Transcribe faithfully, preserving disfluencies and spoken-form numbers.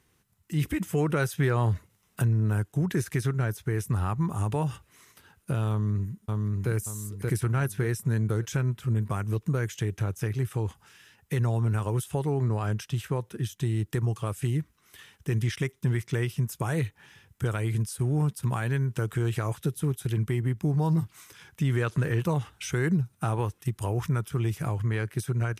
Ich bin froh, dass wir ein gutes Gesundheitswesen haben, aber ähm, das Gesundheitswesen in Deutschland und in Baden-Württemberg steht tatsächlich vor enormen Herausforderungen. Nur ein Stichwort ist die Demografie, denn die schlägt nämlich gleich in zwei Bereichen zu. Zum einen, da gehöre ich auch dazu, zu den Babyboomern. Die werden älter, schön, aber die brauchen natürlich auch mehr gesundheitliche